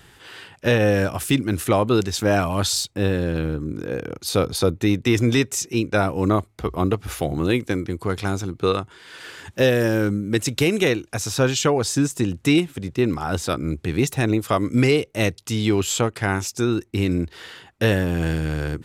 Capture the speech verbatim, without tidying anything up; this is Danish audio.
Øh, og filmen floppede desværre også. Øh, øh, så så det, det er sådan lidt en, der er under, underperformet, ikke? Den, den kunne have klaret sig lidt bedre. Øh, men til gengæld, altså, så er det sjovt at sidestille det, fordi det er en meget sådan bevidst handling fra dem, med at de jo så kastede en øh,